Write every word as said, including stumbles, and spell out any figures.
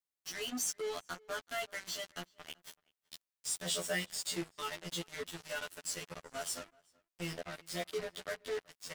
Dream School alumni version of life. Special thanks to my engineer Juliana Fonseca Olesa and our executive director and